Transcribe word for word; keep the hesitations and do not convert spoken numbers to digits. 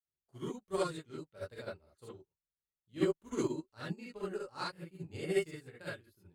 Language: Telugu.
గ్రూప్ ప్రాజెక్టులు పెద్దగా నచ్చవు. ఎప్పుడూ అన్ని పనులు ఆఖరికి నేనే చేసినట్టు అనిపిస్తుంది.